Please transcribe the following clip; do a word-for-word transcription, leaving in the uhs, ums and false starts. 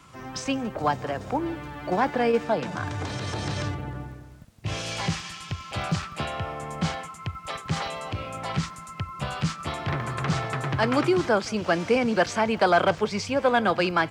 cinquanta quatre punt quatre F M. En motiu del cinquantè aniversari de la reposició de la nova imatge